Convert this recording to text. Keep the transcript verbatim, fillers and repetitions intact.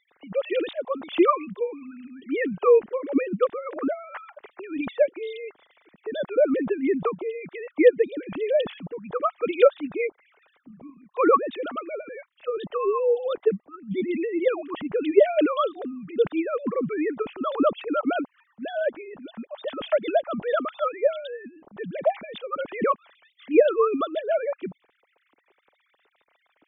situaciones a condición con viento por momentos regular y brisa que, que naturalmente el viento que, que despierte quienes llega es un poquito más frío, así que colóquense la manga larga, sobre todo este, le diría algún busito liviano, algún pilotita, algún rompeviento es una buena opción, Hernán, nada que, o sea, no saquen la campera más abrigada del, del placar, a eso me refiero, si algo de manga larga que